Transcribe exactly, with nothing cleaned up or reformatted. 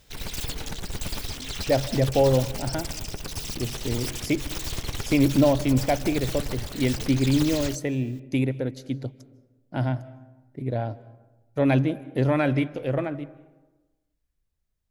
De, de apodo, ajá. Este, sí, sin, no, Simscar tigresote. Y el tigriño es el tigre, pero chiquito. Ajá, tigrado. Ronaldinho, es Ronaldito, es Ronaldito.